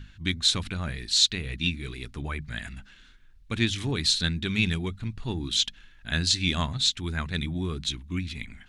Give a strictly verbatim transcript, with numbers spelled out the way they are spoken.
Big soft eyes stared eagerly at the white man, but his voice and demeanor were composed as he asked without any words of greeting.